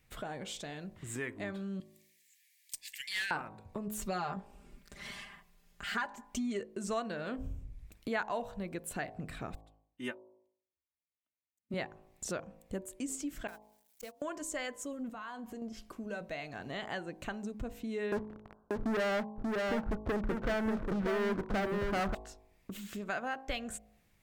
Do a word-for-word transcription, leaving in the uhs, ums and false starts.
Frage stellen. Sehr gut. Ähm, ich bin gespannt. Ja, und zwar hat die Sonne ja auch eine Gezeitenkraft. Ja. Ja, so. Jetzt ist die Frage. Der Mond ist ja jetzt so ein wahnsinnig cooler Banger, ne? Also kann super viel. Ja, ja, und so, Gezeitenkraft. Was denkst du?